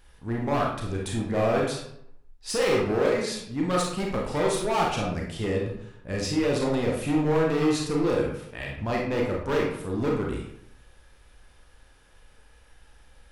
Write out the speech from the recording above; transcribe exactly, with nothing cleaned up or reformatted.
remarked to the two guards, "Say, boys, you must keep a close watch on the kid, as he has only a few more days to live and might make a break for liberty."